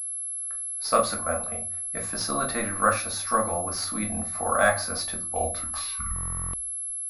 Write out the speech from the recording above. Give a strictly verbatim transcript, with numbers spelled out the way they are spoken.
Subsequently, it facilitated Russia's struggle with Sweden for access to the Baltic Sea.